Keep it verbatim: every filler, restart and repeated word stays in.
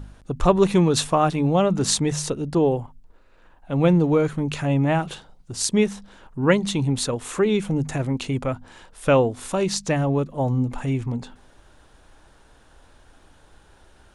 The publican was fighting one of the smiths at the door, and when the workman came out, the smith, wrenching himself free from the tavern keeper, fell face downward on the pavement.